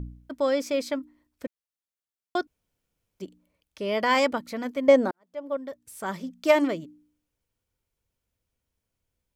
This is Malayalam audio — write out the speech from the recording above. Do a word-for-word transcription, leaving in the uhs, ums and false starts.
പോയ ശേഷം ഫ്രിഡ്ജ് കേടായ ഭക്ഷണത്തിന്റെ നാറ്റം കൊണ്ട് സഹിക്കാൻ വയ്യ.